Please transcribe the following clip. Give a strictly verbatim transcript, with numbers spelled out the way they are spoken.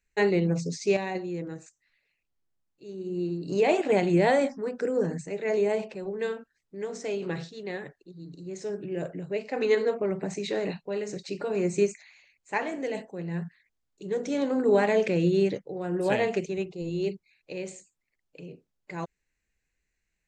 en lo social y demás. Y, y hay realidades muy crudas, hay realidades que uno no se imagina y, y eso lo- los ves caminando por los pasillos de la escuela, esos chicos, y decís, salen de la escuela y no tienen un lugar al que ir o al lugar al Sí, que tienen que ir es eh,